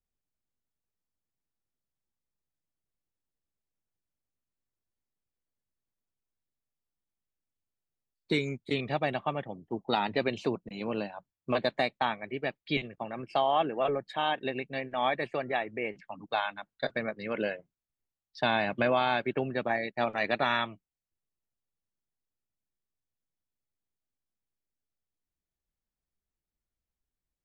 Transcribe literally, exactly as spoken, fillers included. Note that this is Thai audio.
จริงๆถ้าไปนครปฐมทุกร้านจะเป็นสูตรนี้หมดเลยครับมันจะแตกต่างกันที่แบบกลิ่นของน้ำซอสหรือว่ารสชาติเล็กๆน้อยๆแต่ส่วนใหญ่เบสของทุกร้านครับจะเป็นแบบนี้หมดเลยใช่ครับไม่ว่าพี่ตุ้มจะไปแถวไหนก็ตาม